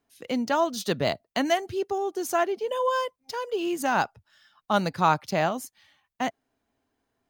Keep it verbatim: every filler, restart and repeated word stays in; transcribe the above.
indulged a bit. And then people decided, you know what, time to ease up on the cocktails.